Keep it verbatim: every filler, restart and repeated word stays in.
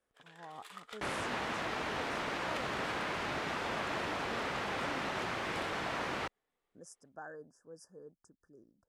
Oh, apples. Mister Burridge was heard to plead.